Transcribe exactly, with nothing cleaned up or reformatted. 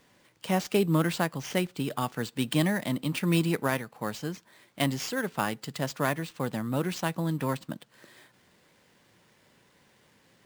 Cascade Motorcycle Safety offers beginner and intermediate rider courses and is certified to test riders for their motorcycle endorsement.